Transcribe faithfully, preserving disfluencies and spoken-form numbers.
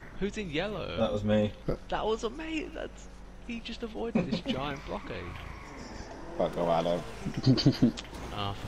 Who's in yellow? That was me. That was amazing. That's he just avoided this giant blockade. Fuck go at him. Oh,